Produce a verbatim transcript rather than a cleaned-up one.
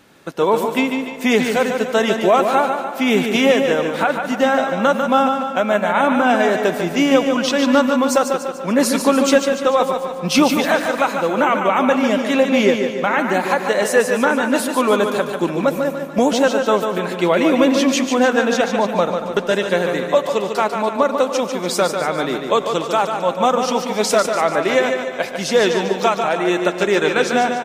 التوافقي فيه خارطة طريق واضحة، فيه قيادة محددة منظمة، أمانة عامة، هيئة تنفيذية، وكل شيء منظم ومسطر، والناس الكل مشات في التوافق. نجيو في آخر لحظة ونعملوا عملية انقلابية ما عندها حتى أساس المعنى، الناس الكل ولا تحب تكون ممثلة. ماهوش هذا التوافق اللي نحكيو عليه، وما ينجمش يكون هذا نجاح مؤتمر بالطريقة هذه. ادخل قاعة المؤتمر وتشوف كيف صارت العملية، ادخل قاعة المؤتمر وشوف كيف صارت العملية، احتجاج ومقاطعة لتقرير اللجنة.